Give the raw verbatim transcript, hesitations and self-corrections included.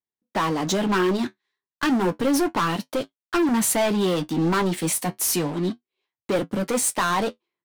la Germania hanno preso parte a una serie di manifestazioni per protestare